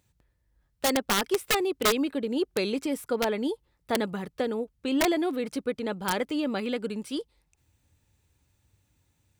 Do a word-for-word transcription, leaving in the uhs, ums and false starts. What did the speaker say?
తన పాకిస్తానీ ప్రేమికుడిని పెళ్లి చేసుకోవాలని తన భర్తను, పిల్లలను విడిచిపెట్టిన భారతీయ మహిళ గురించి